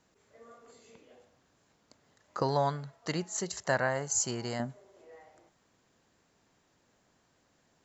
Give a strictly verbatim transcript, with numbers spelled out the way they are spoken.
клон тридцать вторая серия